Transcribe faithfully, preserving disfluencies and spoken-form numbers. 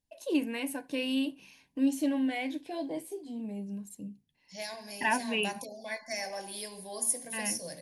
quis, né? Só que aí no ensino médio que eu decidi mesmo, assim. Realmente, ah, Travei. bateu o martelo ali, eu vou ser É. professora.